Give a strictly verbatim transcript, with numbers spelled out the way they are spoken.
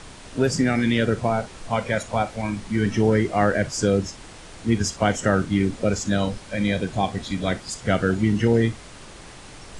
listening on any other plat- podcast platform, if you enjoy our episodes, leave us a five-star review. Let us know any other topics you'd like us to cover. We enjoy